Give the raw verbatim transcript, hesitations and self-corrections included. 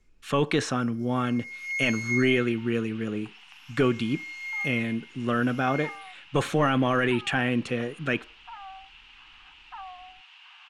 focus on one and really, really, really go deep and learn about it before I'm already trying to like